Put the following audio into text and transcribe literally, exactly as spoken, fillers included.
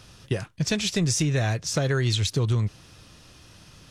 Yeah. It's interesting to see that cideries are still doing